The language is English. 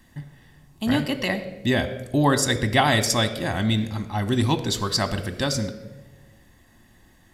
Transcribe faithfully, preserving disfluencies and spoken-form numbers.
And right? You'll get there. Yeah. Or it's like the guy, it's like, yeah, I mean, I'm, I really hope this works out, but if it doesn't,